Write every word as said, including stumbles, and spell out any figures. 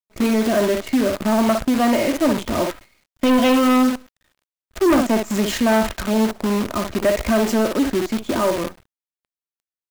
klingelte an der Tür. Warum machten seine Eltern nicht auf? Ring, ring! Thomas setzte sich schlaftrunken auf die Bettkante und rieb sich die Augen.